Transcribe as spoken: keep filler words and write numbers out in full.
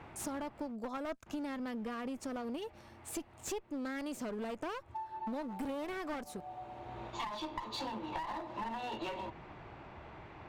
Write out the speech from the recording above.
सडकको गलत किनारमा गाडी चलाउने शिक्षित मानिसहरूलाई त म घृणा गर्छु।